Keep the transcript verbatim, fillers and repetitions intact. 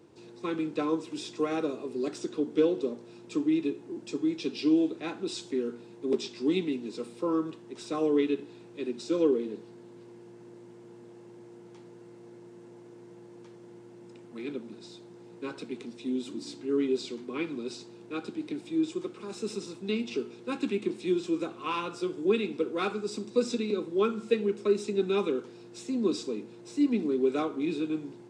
climbing down through strata of lexical buildup to, read it, to reach a jeweled atmosphere in which dreaming is affirmed, accelerated, and exhilarated. Randomness, not to be confused with spurious or mindless, not to be confused with the processes of nature, not to be confused with the odds of winning, but rather the simplicity of one thing replacing another, seamlessly, seemingly without reason and